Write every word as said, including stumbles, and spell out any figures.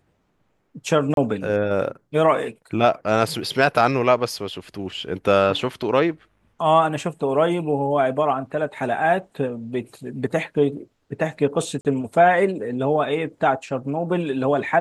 تشيرنوبل. أه ايه رأيك؟ لا، انا سم- سمعت عنه، لا بس ما شفتوش. انت شفته قريب؟ اه انا شفته قريب، وهو عبارة عن ثلاث حلقات بت... بتحكي بتحكي قصة المفاعل اللي هو ايه بتاع تشيرنوبل، اللي هو